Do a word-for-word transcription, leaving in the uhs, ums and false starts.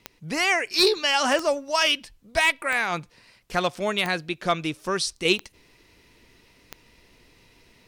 Their email has a white background. California has become the first state